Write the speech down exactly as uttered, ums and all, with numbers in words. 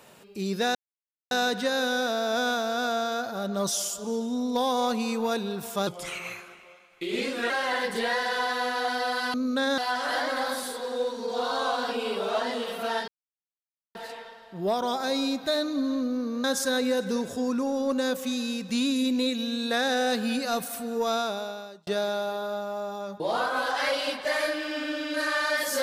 إذا جاء نصر الله والفتح إذا جاء نصر الله والفتح ورأيت الناس يدخلون في دين الله أفواجا ورأيت